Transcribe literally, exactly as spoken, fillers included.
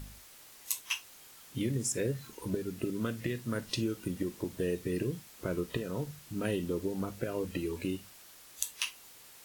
UNICEF obedo dul madit ma tiyo pi yubo bebedo pa lutino ma i lobo ma pe odiogi.